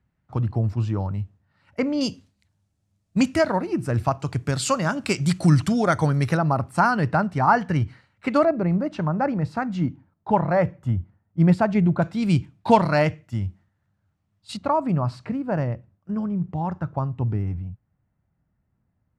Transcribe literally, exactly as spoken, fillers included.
di confusioni. E mi, mi terrorizza il fatto che persone anche di cultura come Michela Marzano e tanti altri, che dovrebbero invece mandare i messaggi corretti, i messaggi educativi corretti, si trovino a scrivere non importa quanto bevi.